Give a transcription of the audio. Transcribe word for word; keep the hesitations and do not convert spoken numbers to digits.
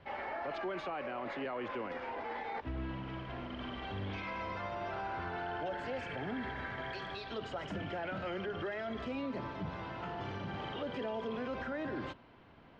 Let's go inside now and see how he's doing. What's this, Vaughn? It, it looks like some kind of underground kingdom. Look at all the little critters.